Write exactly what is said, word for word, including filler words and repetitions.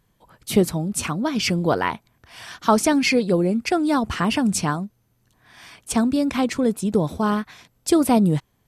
却从墙外伸过来，好像是有人正要爬上墙。墙边开出了几朵花，就在女